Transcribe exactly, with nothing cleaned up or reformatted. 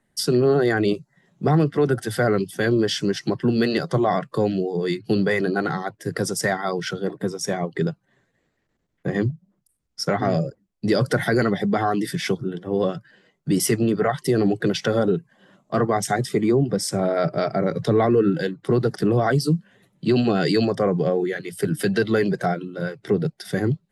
بس ان انا يعني بعمل برودكت فعلا، فاهم؟ مش مش مطلوب مني اطلع ارقام ويكون باين ان انا قعدت كذا ساعة وشغال كذا ساعة وكده، فاهم؟ صراحة مم. دي اكتر حاجة انا بحبها عندي في الشغل، اللي هو بيسيبني براحتي. انا ممكن اشتغل اربع ساعات في اليوم بس، أ- أ- اطلع له ال- البرودكت اللي هو عايزه يوم ما يوم ما طلب، او يعني في ال- في الديدلاين بتاع البرودكت، فاهم؟